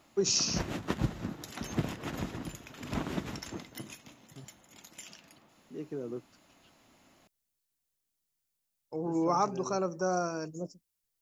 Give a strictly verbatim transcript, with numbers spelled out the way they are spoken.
وش ليه كده يا دكتور؟ وعبده خلف ده اللي ماسك